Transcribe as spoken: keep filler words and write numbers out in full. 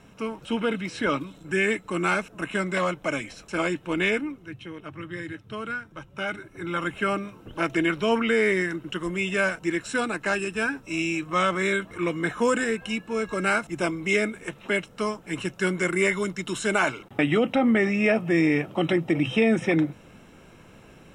Supervisión de CONAF región de Valparaíso. Se va a disponer, de hecho la propia directora va a estar en la región, va a tener doble, entre comillas, dirección acá y allá, y va a ver los mejores equipos de CONAF y también expertos en gestión de riesgo institucional. Hay otras medidas de contrainteligencia en